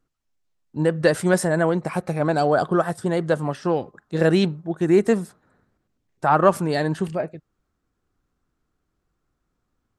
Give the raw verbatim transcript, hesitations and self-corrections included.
نبدا فيه مثلا انا وانت حتى كمان، او كل واحد فينا يبدا في مشروع غريب وكرييتيف. تعرفني يعني، نشوف بقى كده.